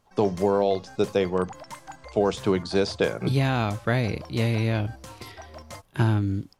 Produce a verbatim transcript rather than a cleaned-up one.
the world that they were forced to exist in. Yeah, right. Yeah, yeah, yeah. Um,